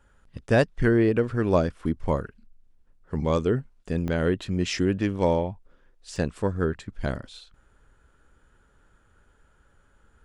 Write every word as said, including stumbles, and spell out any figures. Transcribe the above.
At that period of her life we parted. Her mother, then married to Monsieur Duval, sent for her to Paris.